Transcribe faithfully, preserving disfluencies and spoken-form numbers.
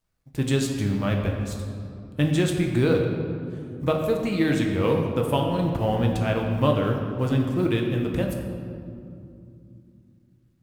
to just do my best, and just be good. About fifty years ago, the following poem entitled Mother was included in the pencil.